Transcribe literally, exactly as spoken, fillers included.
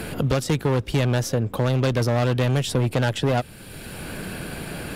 Bloodseeker with P M S and Culling Blade does a lot of damage, so he can actually out